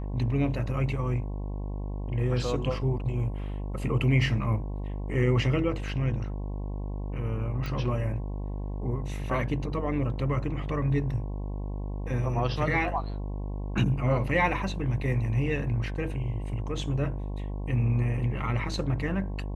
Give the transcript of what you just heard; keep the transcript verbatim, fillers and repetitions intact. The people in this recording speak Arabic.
الدبلومه بتاعت الاي تي اي اللي هي ما شاء الست الله. شهور دي في الاوتوميشن. اه آه، وشغال دلوقتي في شنايدر. آه ما ما شاء شاء الله يعني. و- اه فاكيد طبعا مرتبه اكيد محترم جدا. اه ما هو آه فهي شنايدر طبعا يعني. اه فهي على حسب المكان. يعني هي المشكله في في القسم ده ان على حسب مكانك